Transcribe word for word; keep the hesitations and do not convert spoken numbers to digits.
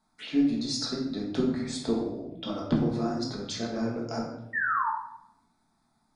Lieu du district de Toguz Toro dans la province de Jalal Abd.